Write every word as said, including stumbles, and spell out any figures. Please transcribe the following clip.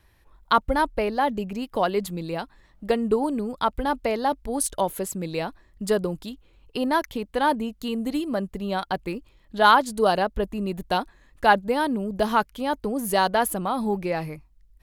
ਆਪਣਾ ਪਹਿਲਾ degree college ਮਿਲਿਆ, ਗੰਡੋਹ ਨੂੰ ਆਪਣਾ ਪਹਿਲਾ ਪੋਸਟ ਆਫ਼ਿਸ ਮਿਲਿਆ, ਜਦੋਂਕਿ ਇਨ੍ਹਾਂ ਖੇਤਰਾਂ ਦੀ ਕੇਂਦਰੀ ਮੰਤਰੀਆਂ ਅਤੇ ਰਾਜ ਦੁਆਰਾ ਪ੍ਰਤੀਨਿਧਤਾ ਕਰਦਿਆਂ ਨੂੰ ਦਹਾਕਿਆਂ ਤੋਂ ਜ਼ਿਆਦਾ ਸਮਾਂ ਹੋ ਗਿਆ ਹੈ।